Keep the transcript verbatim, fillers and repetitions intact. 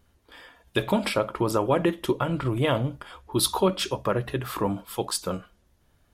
The contract was awarded to Andrew Young, whose coach operated from Foxton.